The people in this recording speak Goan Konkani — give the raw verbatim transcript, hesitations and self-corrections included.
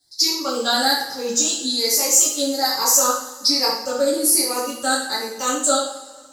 पश्चिम बंगालात खंयची ई एस आय सी केंद्रां आसा जी रक्तपेढी सेवा दितात आनी तांचो